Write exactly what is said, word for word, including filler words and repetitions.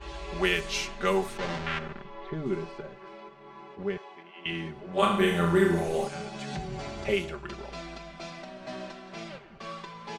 which go from two to six, with the one being a reroll and the two pay to reroll.